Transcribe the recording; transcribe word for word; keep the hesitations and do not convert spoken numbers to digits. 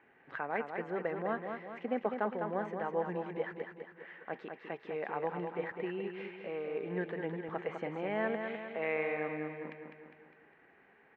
Au travail, tu peux dire, ben moi, ce qui est important pour moi, c'est d'avoir une liberté. OK, fait que avoir une liberté, euh, une autonomie professionnelle, euh,